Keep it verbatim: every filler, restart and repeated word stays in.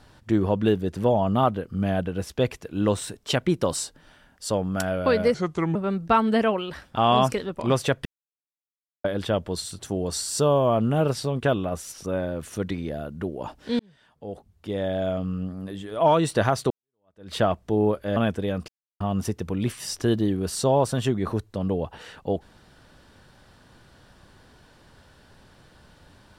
Du har blivit varnad med respekt Los Chapitos. Som, Oj, det är en banderoll ja, de skriver på. Los Chapitos. El Chapos två söner som kallas eh, för det då. Mm. Och eh, ja, just det, här står att El Chapo, eh, han heter egentligen, han sitter på livstid i U S A sedan tjugo sjutton då. Och